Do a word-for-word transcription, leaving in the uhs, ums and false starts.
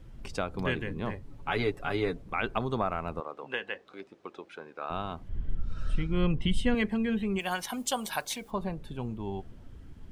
기자 그 말이군요. 네네, 네. 아예 아예 말, 아무도 말 안 하더라도 네네. 그게 디폴트 옵션이다. 지금 디씨형의 평균 수익률이 한 삼 점 사칠 퍼센트 정도